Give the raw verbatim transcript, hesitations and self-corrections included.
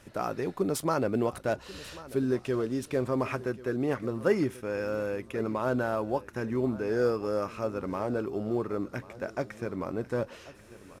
هذا. وكنا سمعنا من وقتها في الكواليس كان فما حتى التلميح من ضيف كان معنا وقتها. اليوم داير حاضر معنا الأمور مأكدة أكثر معناتها